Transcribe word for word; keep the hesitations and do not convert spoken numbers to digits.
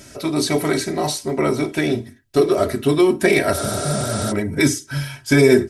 tudo assim, eu falei assim, nossa, no Brasil tem tudo, aqui tudo tem, mas você